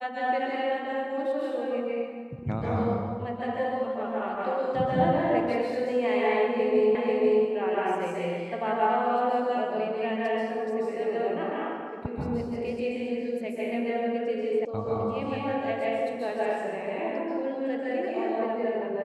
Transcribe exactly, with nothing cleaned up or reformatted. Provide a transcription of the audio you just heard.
फिर वो शुरू हो गए थे। हाँ तो हाँ मतलब हाँ तो तब ना रिफ्लेक्शन नहीं आया हेवी हेवी ब्रांच से। तब आपका उसका मेन ब्रांच फोर से बेटर होगा ना, क्योंकि उसमें उसके चेंजेस सेकंड लेवल के चेंजेस, हाँ तो हाँ ये मतलब ऐसे कुछ कर सकते हैं तो फुल करके और फिर